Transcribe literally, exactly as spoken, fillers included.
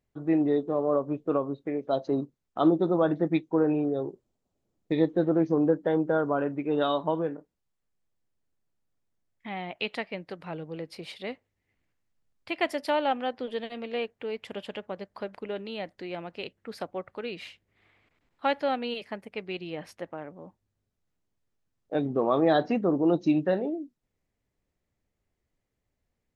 দিন যেহেতু আমার অফিস, তোর অফিস থেকে কাছেই, আমি তোকে বাড়িতে পিক করে নিয়ে যাবো। সেক্ষেত্রে তোর ওই সন্ধ্যের টাইমটা আর বাড়ির দিকে যাওয়া হবে না। হ্যাঁ, এটা কিন্তু ভালো বলেছিস রে। ঠিক আছে, চল আমরা দুজনে মিলে একটু এই ছোট ছোট পদক্ষেপগুলো নিই, আর তুই আমাকে একটু সাপোর্ট করিস, হয়তো আমি এখান থেকে বেরিয়ে আসতে পারবো। একদম আমি আছি, তোর কোনো চিন্তা নেই।